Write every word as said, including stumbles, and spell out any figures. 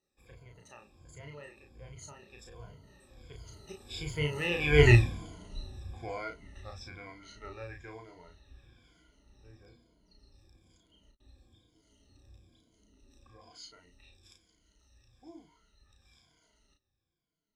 looking at the tongue. That's the only way, the only sign that gives it away. But she's been really, really quiet and placid, and I'm just going to let it go on her way. There you go. Grass snake. Woo!